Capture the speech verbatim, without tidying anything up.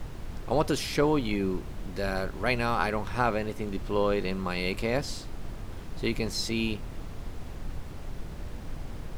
I want to show you that right now I don't have anything deployed in my A K S. So you can see